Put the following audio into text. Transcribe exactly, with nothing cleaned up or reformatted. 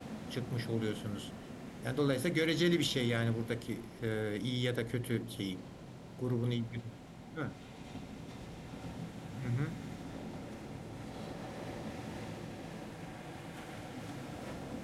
çıkmış oluyorsunuz. Yani dolayısıyla göreceli bir şey yani buradaki e, iyi ya da kötü şeyi. Grubun iyi kötü. Değil mi? Hı hı.